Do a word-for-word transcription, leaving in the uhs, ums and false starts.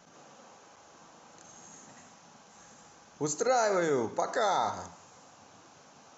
устраиваю пока